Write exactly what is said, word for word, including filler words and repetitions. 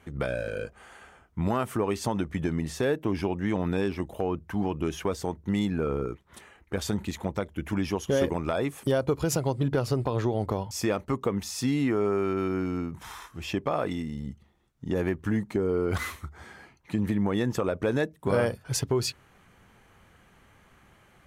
Ben, moins florissant depuis deux mille sept. Aujourd'hui, on est, je crois, autour de soixante mille euh, personnes qui se contactent tous les jours sur ouais. Second Life. Il y a à peu près cinquante mille personnes par jour encore. C'est un peu comme si, euh, pff, je sais pas, il y, y avait plus que qu'une ville moyenne sur la planète, quoi. Ouais, c'est pas aussi.